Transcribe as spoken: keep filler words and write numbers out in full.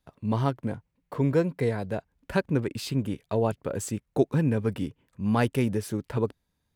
ꯃꯍꯥꯛꯅ ꯈꯨꯡꯒꯪ ꯀꯌꯥꯗ ꯊꯛꯅꯕ ꯏꯁꯤꯡꯒꯤ ꯑꯋꯥꯠꯄ ꯑꯁꯤ ꯀꯣꯛꯍꯟꯅꯕꯒꯤ ꯃꯥꯏꯀꯩꯗꯁꯨ ꯊꯕꯛ